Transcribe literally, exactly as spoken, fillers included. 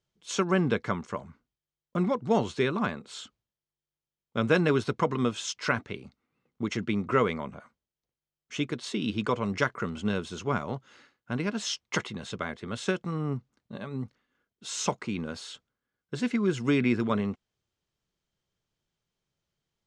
surrender come from? And what was the alliance? And then there was the problem of Strappy, which had been growing on her. She could see he got on Jackram's nerves as well, and he had a struttiness about him, a certain um, sockiness, as if he was really the one in